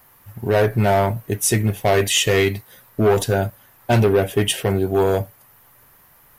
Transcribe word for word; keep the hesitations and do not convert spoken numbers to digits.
Right now it signified shade, water, and a refuge from the war.